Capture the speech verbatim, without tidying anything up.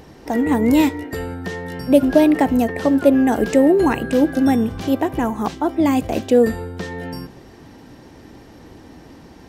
Cẩn thận nha! Đừng quên cập nhật thông tin nội trú ngoại trú của mình khi bắt đầu học offline tại trường.